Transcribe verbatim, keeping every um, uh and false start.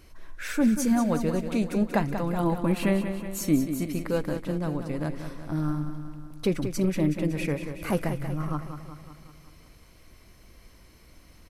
瞬间我觉得这种感动让我浑身起鸡皮疙瘩，真的我觉得嗯、呃，这种精神真的是太感人了哈。